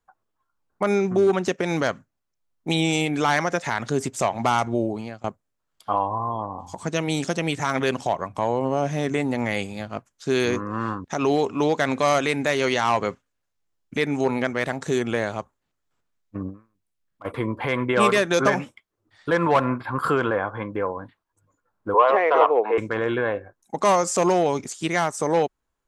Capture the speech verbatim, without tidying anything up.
มันบูมันอืมจะเป็นแบบมีลายมาตรฐานคือสิบสองบาบูอย่างเงี้ยครับอ๋อเขาเขาจะมีเขาจะมีทางเดินขอร์ดของเขาว่าให้เล่นยังไงอย่างเงี้ยครับคืออืถ้ามรู้รู้กันก็เล่นได้ยาวๆแบบเล่นวนกันไปทั้งคืนเลยครับอืมหมายถึงเพลงเดียวนี่เดี๋ยวเดี๋ยวต้องเล่นเล่นวนทั้งคืนเลยครับเพลงเดียวหรือว่าใช่สลับครับผมเพลงไปเรื่อยๆครับแล้วก็โซโล่กีตาร์โซโล่